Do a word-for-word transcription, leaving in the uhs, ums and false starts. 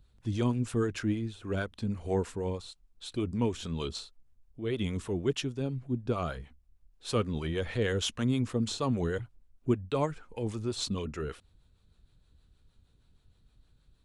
The young fir trees, wrapped in hoarfrost, stood motionless, waiting for which of them would die. Suddenly a hare springing from somewhere would dart over the snowdrift.